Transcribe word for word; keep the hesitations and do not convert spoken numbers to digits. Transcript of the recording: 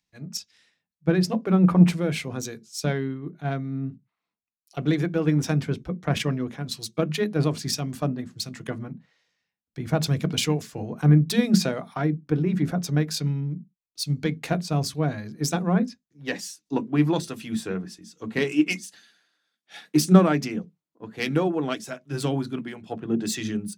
but it's not been uncontroversial, has it? So um, I believe that building the centre has put pressure on your council's budget. There's obviously some funding from central government, but you've had to make up the shortfall. And in doing so, I believe you've had to make some some big cuts elsewhere. Is that right? Yes. Look, we've lost a few services, okay? It's it's not ideal, okay? No one likes that. There's always going to be unpopular decisions